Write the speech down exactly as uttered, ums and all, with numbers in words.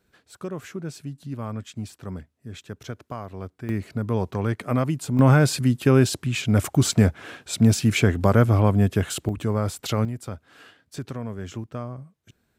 Skoro všude svítí vánoční stromy. Ještě před pár lety jich nebylo tolik a navíc mnohé svítily spíš nevkusně, směsí všech barev, hlavně těch z pouťové střelnice. Citronově žlutá,